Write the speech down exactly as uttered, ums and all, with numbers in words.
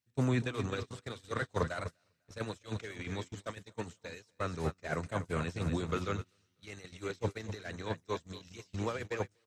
muy de los nuestros, que nos hizo recordar esa emoción que vivimos justamente con ustedes cuando quedaron campeones en Wimbledon y en el U S Open del año dos mil diecinueve. Pero